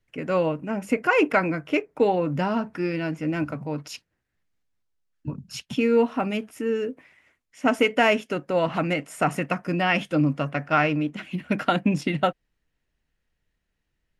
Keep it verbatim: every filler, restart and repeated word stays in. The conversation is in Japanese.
けど、なんか世界観が結構ダークなんですよ。なんかこう、ちもう地球を破滅させたい人と破滅させたくない人の戦いみたいな感じだ。